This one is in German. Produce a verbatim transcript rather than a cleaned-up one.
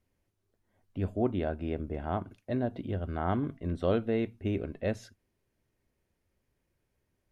Die Rhodia GmbH änderte ihren Namen in Solvay P und S